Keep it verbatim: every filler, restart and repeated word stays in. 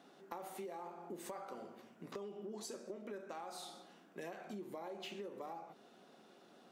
afiar o facão. Então o curso é completaço, né, e vai te levar